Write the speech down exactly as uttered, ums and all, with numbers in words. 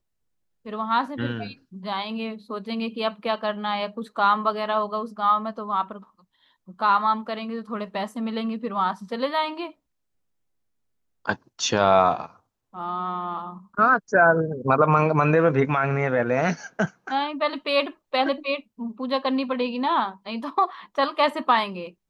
फिर वहां से फिर हम्म। कहीं जाएंगे, सोचेंगे कि अब क्या करना है, या कुछ काम वगैरह होगा उस गांव में तो वहां पर काम वाम करेंगे तो थोड़े पैसे मिलेंगे, फिर वहां से चले जाएंगे। अच्छा। हाँ। हाँ चल, मतलब मंग, मंदिर में भीख मांगनी है पहले हैं। नहीं, पहले पेट पहले पेट पूजा करनी पड़ेगी ना, नहीं तो चल कैसे पाएंगे।